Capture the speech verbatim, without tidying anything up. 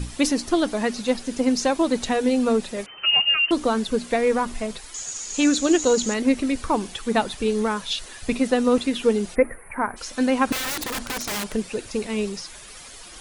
Missus Tulliver had suggested to him several determining motives. His glance was very rapid. He was one of those men who can be prompt without being rash, because their motives run in fixed tracks and they have no conflicting aims.